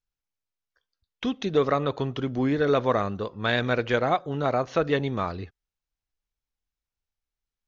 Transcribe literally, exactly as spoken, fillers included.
Tutti dovranno contribuire lavorando, ma emergerà una razza di animali.